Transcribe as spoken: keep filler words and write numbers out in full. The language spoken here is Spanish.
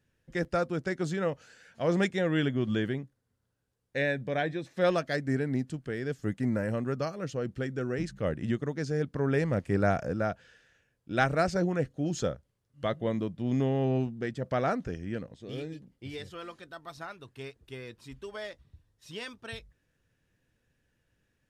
¿Qué estatus esté? Because, you know, I was making a really good living. And, but I just felt like I didn't need to pay the freaking nine hundred dollars, so I played the race card. Y yo creo que ese es el problema, que la, la, la raza es una excusa para cuando tú no echas para adelante, you know. So, y, y eso es lo que está pasando, que, que si tú ves siempre